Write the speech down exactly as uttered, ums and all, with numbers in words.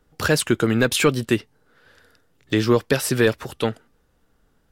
presque comme une absurdité. Les joueurs persévèrent pourtant.